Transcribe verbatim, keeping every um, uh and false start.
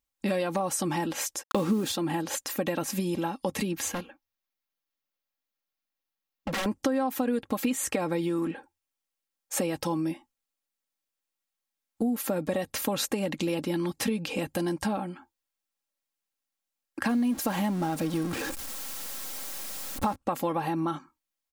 gör jag vad som helst och hur som helst för deras vila och trivsel. Bent och jag far ut på fiske över jul, säger Tommy. Oförberett får städglädjen och tryggheten en törn. Kan inte vara hemma över jul. Pappa får vara hemma.